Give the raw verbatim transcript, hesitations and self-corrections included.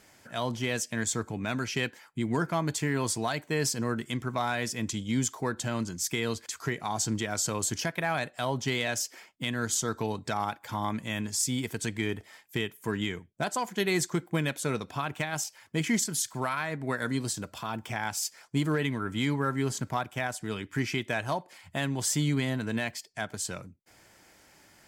L G S Inner Circle membership. We work on materials like this in order to improvise and to use chord tones and scales to create awesome jazz solos. So check it out at L J S inner circle dot com and see if it's a good fit for you. That's all for today's quick win episode of the podcast. Make sure you subscribe wherever you listen to podcasts. Leave a rating or review wherever you listen to podcasts. We really appreciate that help. And we'll see you in the next episode.